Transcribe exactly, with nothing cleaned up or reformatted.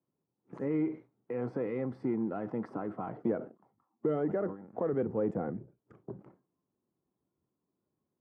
Say, say A M C and I think Sci-Fi. Yeah. Well, he got a, quite a bit of playtime.